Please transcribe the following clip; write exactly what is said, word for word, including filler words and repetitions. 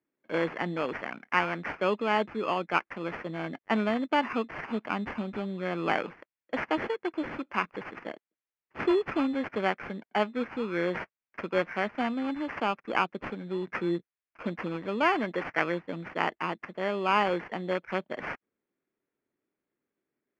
is amazing. I am so glad you all got to listen in and learn about Hope's take on changing your life, especially because she practices it. She changes direction every few years to give her family and herself the opportunity to continue to learn and discover things that add to their lives and their purpose.